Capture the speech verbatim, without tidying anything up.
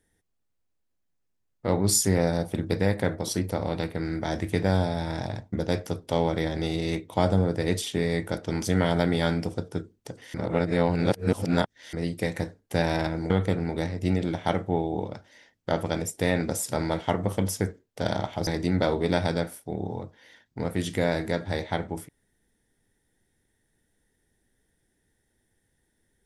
بص، هي في البداية كانت بسيطة اه لكن بعد كده بدأت تتطور. يعني القاعدة ما بدأتش كتنظيم عالمي عنده خطة بلدية ونخدنا. أمريكا كانت مجموعة المجاهدين اللي حاربوا في أفغانستان، بس لما الحرب خلصت المجاهدين بقوا بلا هدف و- ومفيش جا- جبهة يحاربوا فيها.